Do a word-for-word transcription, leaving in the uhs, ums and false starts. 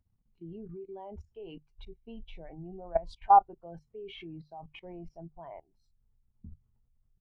He re-landscaped to feature numerous tropical species of trees and plants.